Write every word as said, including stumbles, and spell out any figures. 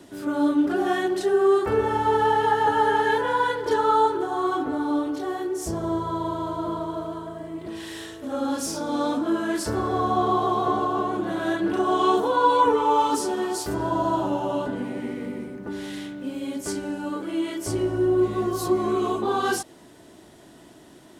From glen to glen and down the mountain side, the summer's gone and all the roses falling. It's you, it's you, it's you must.